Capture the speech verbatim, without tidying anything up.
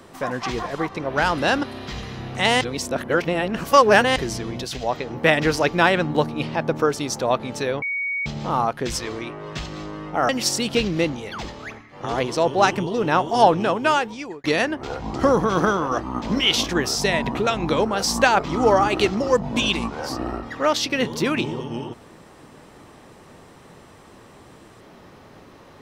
energy of everything around them. And Kazooie stuck there and Kazooie just walking. Banjo's like not even looking at the person he's talking to. Aw, Kazooie. Alright, seeking minion. Alright, he's all black and blue now. Oh no, not you again! Her her her! Mistress Sand Klungo must stop you or I get more beatings! What else is she gonna do to you?